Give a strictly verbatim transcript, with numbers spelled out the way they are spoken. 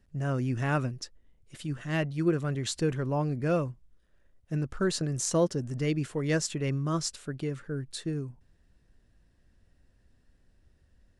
No, you haven't. If you had, you would have understood her long ago. And the person insulted the day before yesterday must forgive her too.